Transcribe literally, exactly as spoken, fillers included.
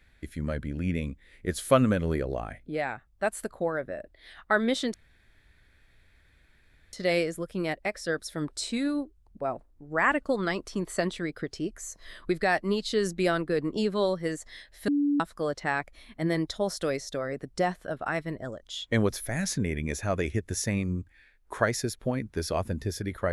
if you might be leading, it's fundamentally a lie. Yeah, that's the core of it. Our mission today is looking at excerpts from two, well, radical nineteenth century critiques. We've got Nietzsche's Beyond Good and Evil, his philosophical attack, and then Tolstoy's story, The Death of Ivan Ilyich. And what's fascinating is how they hit the same crisis point, this authenticity crisis.